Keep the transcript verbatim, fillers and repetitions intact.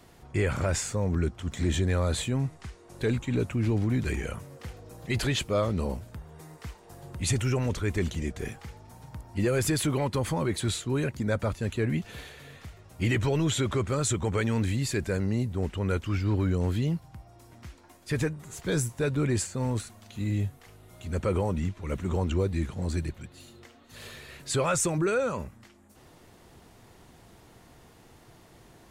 et rassemble toutes les générations, tel qu'il a toujours voulu d'ailleurs. Il triche pas, non. Il s'est toujours montré tel qu'il était. Il est resté ce grand enfant avec ce sourire qui n'appartient qu'à lui. Il est pour nous ce copain, ce compagnon de vie, cet ami dont on a toujours eu envie. Cette espèce d'adolescence qui, qui n'a pas grandi pour la plus grande joie des grands et des petits. Ce rassembleur,